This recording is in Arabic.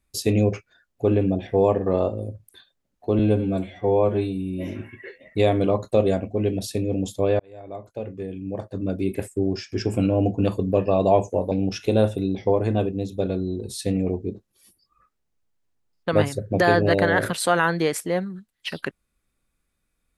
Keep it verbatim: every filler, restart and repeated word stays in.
سينيور. كل ما الحوار آه، كل ما الحوار ي- يعمل اكتر، يعني كل ما السينيور مستواه يعلى اكتر بالمرتب ما بيكفيهوش، بيشوف ان هو ممكن ياخد بره اضعاف واضعاف. المشكله في الحوار هنا بالنسبه للسينيور وكده. بس تمام. احنا ده كده. ده كان آخر سؤال عندي يا إسلام. شكرا.